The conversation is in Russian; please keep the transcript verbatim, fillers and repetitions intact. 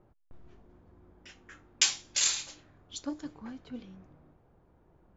что такое тюлень